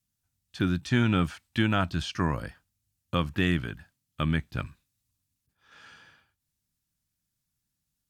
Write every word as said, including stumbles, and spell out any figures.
to the tune of Do Not Destroy, of David, a Miktam.